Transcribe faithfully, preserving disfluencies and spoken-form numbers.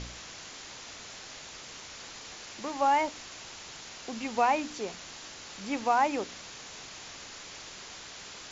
Бывает. Убиваете. Девают.